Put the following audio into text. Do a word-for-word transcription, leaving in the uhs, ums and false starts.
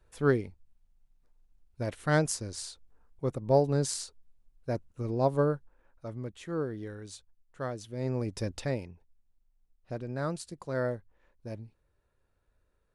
three. That Francis, with a boldness that the lover of mature years tries vainly to attain, had announced to Clara that